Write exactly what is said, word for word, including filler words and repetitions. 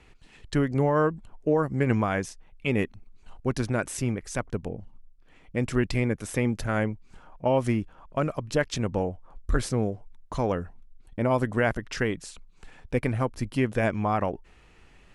to ignore or minimize in it what does not seem acceptable, and to retain at the same time all the unobjectionable personal color and all the graphic traits that can help to give that model